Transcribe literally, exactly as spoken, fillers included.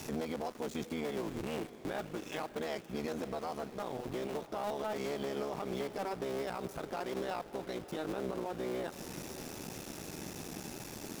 छीनने की बहुत कोशिश की गई होगी। मैं अपने एक्सपीरियंस से बता सकता हूँ कि इनको कहा होगा ये ले लो, हम ये करा देंगे, हम सरकारी में आपको कहीं चेयरमैन बनवा देंगे,